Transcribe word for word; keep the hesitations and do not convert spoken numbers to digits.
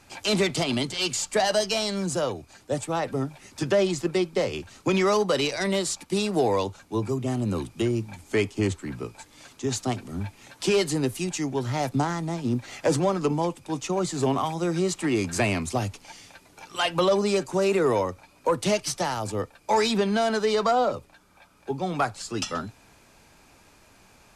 Entertainment extravaganza. That's right, Vern. Today's the big day when your old buddy Ernest P. Worrell will go down in those big fake history books. Just think, Vern. Kids in the future will have my name as one of the multiple choices on all their history exams, like like below the equator or, or textiles or, or even none of the above. Well, going back to sleep, Vern.